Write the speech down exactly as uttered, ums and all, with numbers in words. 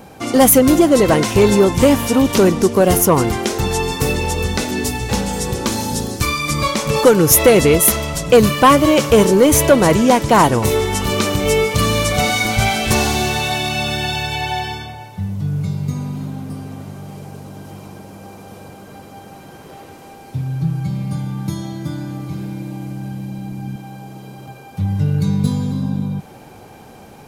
La semilla del Evangelio dé fruto en tu corazón. Con ustedes, el Padre Ernesto María Caro.